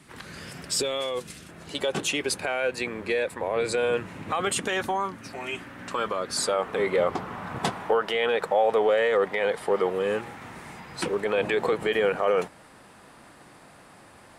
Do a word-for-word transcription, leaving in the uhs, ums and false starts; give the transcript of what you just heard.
So he got the cheapest pads you can get from AutoZone. How much you pay for them? twenty. twenty bucks, so there you go. Organic all the way, organic for the win. So we're gonna do a quick video on how to